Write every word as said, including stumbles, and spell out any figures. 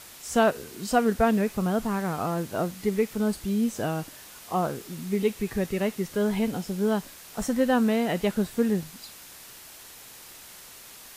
så, så vil børnene jo ikke få madpakker, og, og det vil ikke få noget at spise, og, og vil ikke blive kørt de rigtige steder hen, og så videre. Og så det der med, at jeg kunne selvfølgelig